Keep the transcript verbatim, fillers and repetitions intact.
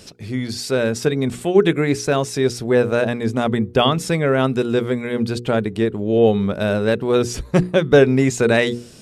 who's uh, sitting in four degrees Celsius weather and has now been dancing around the living room just trying to get warm. Uh, that was Bernice. And hey,